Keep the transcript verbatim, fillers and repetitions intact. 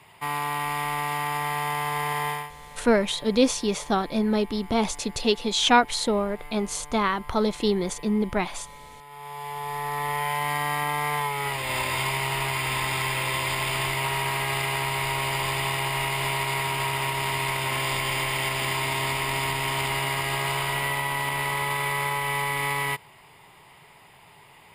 First, Odysseus thought it might be best to take his sharp sword and stab Polyphemus in the breast.